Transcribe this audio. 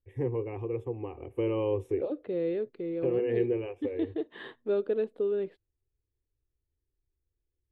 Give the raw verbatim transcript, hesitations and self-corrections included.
porque las otras son malas, pero sí, Ok, ok, terminé bueno. siendo la seis. Veo que eres todo un